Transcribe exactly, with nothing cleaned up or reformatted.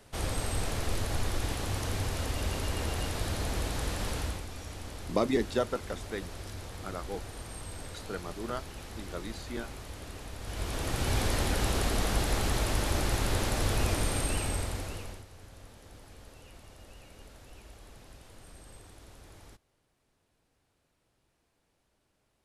Va viatjar per Castella, Aragó, Extremadura i Galícia.